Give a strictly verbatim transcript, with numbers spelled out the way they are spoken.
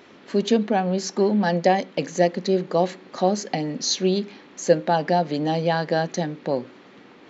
Fuchun Primary School, Mandai Executive Golf Course and Sri Senpaga Vinayagar Temple